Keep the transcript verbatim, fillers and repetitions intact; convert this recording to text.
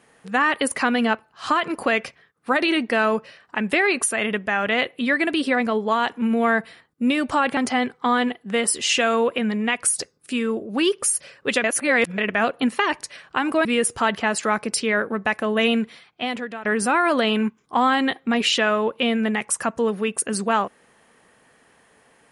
That is coming up hot and quick, ready to go. I'm very excited about it. You're going to be hearing a lot more new pod content on this show in the next few weeks, which I'm very excited about. In fact, I'm going to be this podcast rocketeer, Rebecca Lane, and her daughter Zara Lane on my show in the next couple of weeks as well.